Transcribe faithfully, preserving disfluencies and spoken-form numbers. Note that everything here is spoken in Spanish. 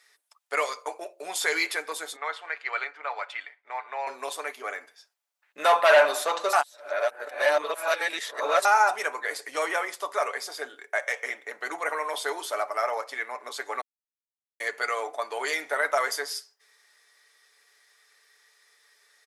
Pero un, un ceviche entonces no es un equivalente a un aguachile, no, no, no son equivalentes. No, para nosotros... Ah, ah mira, porque es, yo había visto, claro, ese es el... En, en Perú, por ejemplo, no se usa la palabra aguachile, no, no se conoce. Eh, pero cuando voy a internet a veces...